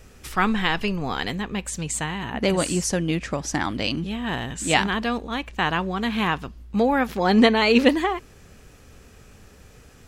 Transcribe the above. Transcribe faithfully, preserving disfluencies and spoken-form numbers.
from having one, and that makes me sad. They want you so neutral sounding. Yes. Yeah. And I don't like that. I want to have more of one than I even have.